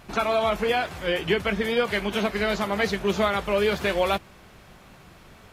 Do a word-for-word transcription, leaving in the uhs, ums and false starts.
Esa roda más fría, eh, yo he percibido que muchos aficionados de San Mamés incluso han aplaudido este golazo.